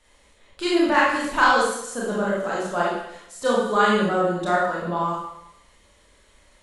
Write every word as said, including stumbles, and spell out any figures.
"Give him back his palace," said the butterfly's wife, still flying above in the dark like a moth.